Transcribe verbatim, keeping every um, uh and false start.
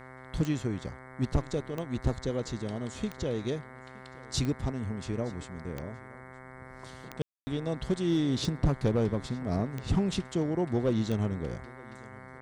토지 소유자, 위탁자 또는 위탁자가 지정하는 수익자에게 지급하는 형식이라고 보시면 돼요. 여기 있는 토지 신탁 개발 방식만 형식적으로 뭐가 이전하는 거예요?